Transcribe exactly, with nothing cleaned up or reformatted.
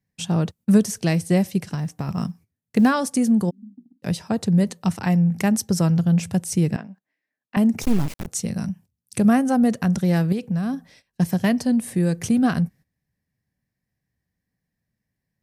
schaut, wird es gleich sehr viel greifbarer. Genau aus diesem Grund nehme ich euch heute mit auf einen ganz besonderen Spaziergang. Einen Klimaspaziergang. Gemeinsam mit Andrea Wegner, Referentin für Klimaanpassung